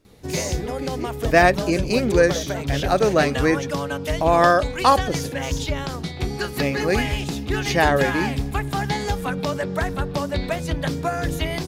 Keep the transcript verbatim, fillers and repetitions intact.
that in English and other language are opposites, namely charity